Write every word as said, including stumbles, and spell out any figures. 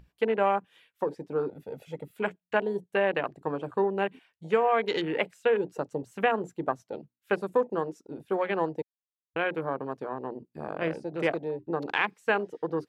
idag. Folk sitter och f- försöker flirta lite. Det är alltid konversationer. Jag är ju extra utsatt som svensk i bastun. För så fort någon frågar någonting, då hör de att jag har någon, eh, ja, det, du... någon accent. Och då